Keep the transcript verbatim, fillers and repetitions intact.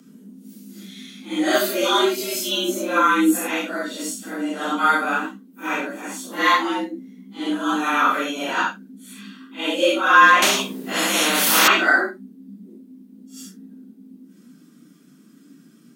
And those are the only fifteen cigars that I purchased from the Delmarva Fiber Festival. That one and the one that I already hit up. I did buy a fiber